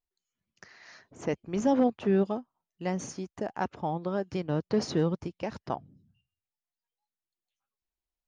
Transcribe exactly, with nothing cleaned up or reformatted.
Cette mésaventure l'incite à prendre des notes sur des cartons.